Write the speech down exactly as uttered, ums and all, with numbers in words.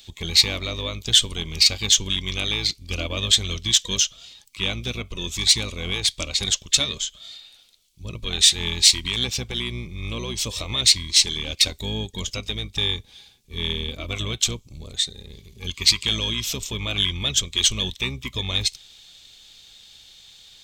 que les he hablado antes sobre mensajes subliminales grabados en los discos que han de reproducirse al revés para ser escuchados. Bueno, pues eh, si bien Led Zeppelin no lo hizo jamás y se le achacó constantemente eh, haberlo hecho, pues eh, el que sí que lo hizo fue Marilyn Manson, que es un auténtico maestro